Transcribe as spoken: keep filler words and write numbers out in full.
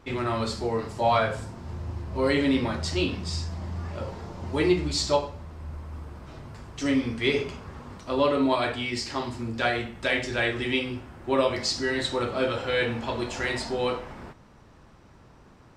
When I was four and five, or even in my teens, when did we stop dreaming big? A lot of my ideas come from day, day-to-day living, what I've experienced, what I've overheard in public transport.